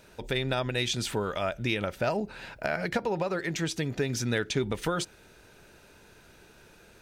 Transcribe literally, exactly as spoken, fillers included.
of Fame nominations for uh, the N F L. Uh, a couple of other interesting things in there, too. But first,